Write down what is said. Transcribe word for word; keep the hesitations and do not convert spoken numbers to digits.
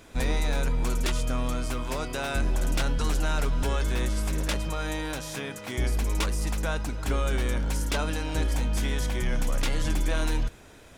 Вот личного завода, она должна работать, стирать мои ошибки, смывать все пятна крови, оставленных на тишке, моей же пьяной